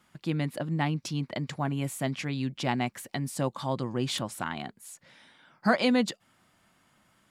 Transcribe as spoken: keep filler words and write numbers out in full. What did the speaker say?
documents of nineteenth and twentieth century eugenics and so-called racial science. Her image